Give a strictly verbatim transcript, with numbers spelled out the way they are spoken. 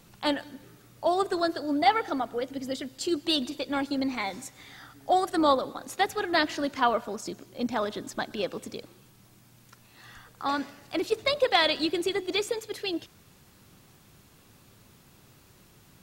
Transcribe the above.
And all of the ones that we'll never come up with because they're sort of too big to fit in our human heads, all of them all at once. That's what an actually powerful super intelligence might be able to do. Um, and if you think about it, you can see that the distance between